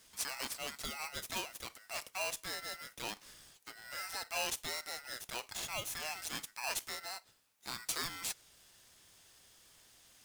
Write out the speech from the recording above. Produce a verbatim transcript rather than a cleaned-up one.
Ausbildung,